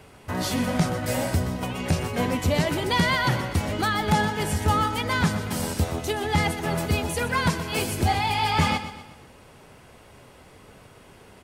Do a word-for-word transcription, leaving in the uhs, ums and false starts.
Let me tell you now, my love is strong enough to last when things are rough. It's